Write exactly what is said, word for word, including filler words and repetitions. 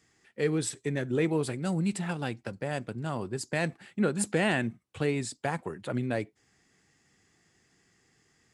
It was in that label was like, no, we need to have like the band, but no, this band, you know, this band plays backwards. I mean, like